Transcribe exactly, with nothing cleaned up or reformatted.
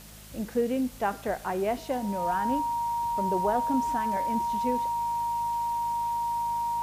including Doctor Ayesha Noorani from the Wellcome Sanger Institute